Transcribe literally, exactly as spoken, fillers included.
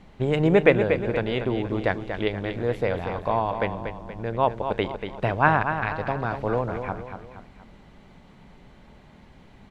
นี่อันนี้ไม่เป็นเลยคือตอนนี้ดูดูจากเรียงเม็ดเลือดเซลล์แล้วก็เป็นเนื้องอกปกติแต่ว่าอาจจะต้องมา follow หน่อยครับ